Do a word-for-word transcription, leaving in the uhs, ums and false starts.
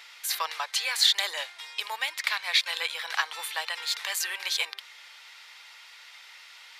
Von Matthias Schnelle. Im Moment kann Herr Schnelle Ihren Anruf leider nicht persönlich entgegennehmen.